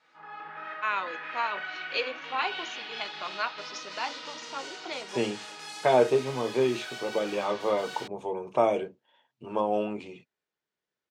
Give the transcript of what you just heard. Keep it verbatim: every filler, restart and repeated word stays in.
e tal, ele vai conseguir retornar para a sociedade e buscar um emprego. Sim. Cara, teve uma vez que eu trabalhava como voluntário numa O N G